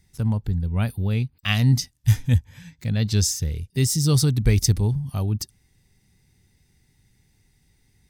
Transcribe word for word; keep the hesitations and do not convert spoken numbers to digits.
them up in the right way. And can I just say, this is also debatable. I would